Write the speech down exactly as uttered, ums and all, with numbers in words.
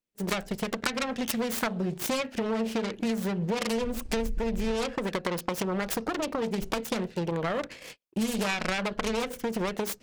Здравствуйте, это программа «Ключевые события», прямой эфир из берлинской студии, за которую спасибо Максу Курникову. Здесь Татьяна Фельгенгауэр, и я рада приветствовать в этой